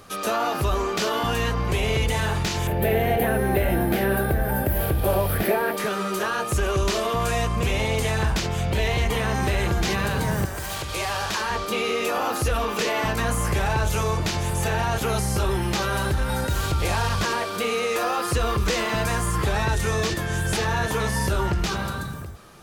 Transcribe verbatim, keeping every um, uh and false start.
Что волнует меня, меня, меня. Ох, как она целует меня, меня, меня. Я от нее все время схожу, схожу с ума. Я от нее все время схожу, схожу с ума.